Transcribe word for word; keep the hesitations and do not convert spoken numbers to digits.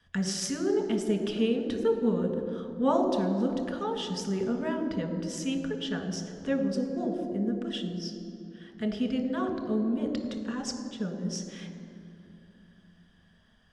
As soon as they came to the wood, Walter looked cautiously around him to see perchance there was a wolf in the bushes, and he did not omit to ask Jonas